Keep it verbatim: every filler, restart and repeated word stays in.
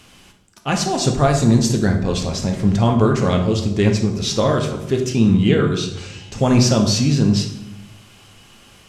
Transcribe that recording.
I saw a surprising Instagram post last night from Tom Bergeron, host of Dancing with the Stars for fifteen years, twenty-some seasons.